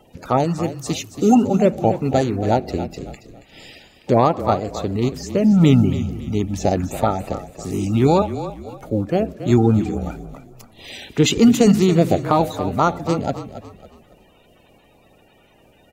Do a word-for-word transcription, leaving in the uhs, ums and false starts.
dreiundsiebzig ununterbrochen bei Jola tätig. Dort war er zunächst der Mini, neben seinem Vater Senior, Bruder Junior. Durch intensive Verkaufs- und Marketingaktivitäten